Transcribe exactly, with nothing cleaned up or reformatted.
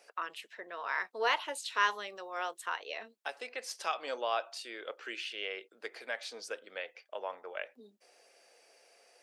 entrepreneur. What has traveling the world taught you? I think it's taught me a lot to appreciate the connections that you make along the way. Mm.